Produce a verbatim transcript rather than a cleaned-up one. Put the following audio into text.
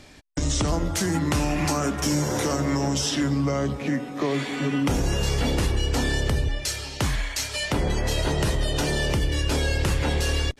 Something on my dick, I know she like it cause she likes.